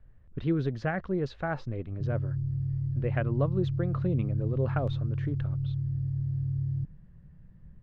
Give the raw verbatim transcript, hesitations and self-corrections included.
but he was exactly as fascinating as ever, and they had a lovely spring cleaning in the little house on the treetops.